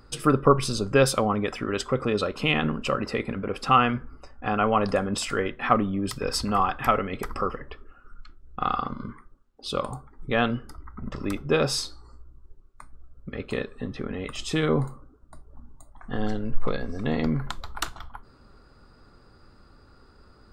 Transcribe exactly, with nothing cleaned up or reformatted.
For the purposes of this, I want to get through it as quickly as I can. It's already taken a bit of time, and I want to demonstrate how to use this, not how to make it perfect. Um, so again, delete this, make it into an H two, and put in the name.